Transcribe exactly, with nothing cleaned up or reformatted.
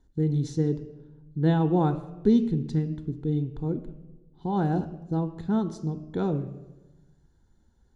Then he said, Now, wife, be content with being pope. Higher thou canst not go.